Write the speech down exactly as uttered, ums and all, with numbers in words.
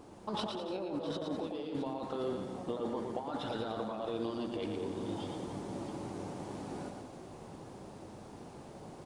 सांसद लोग हैं उनसे सबको यही बात लगभग पाँच हजार बार इन्होंने कही होगी।